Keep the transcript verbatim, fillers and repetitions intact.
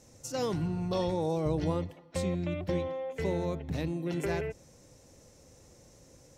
Some more. One, two, three, four penguins at